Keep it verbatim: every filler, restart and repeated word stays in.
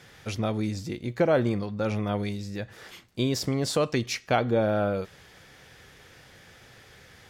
даже на выезде, и Каролину даже на выезде. И с Миннесотой, Чикаго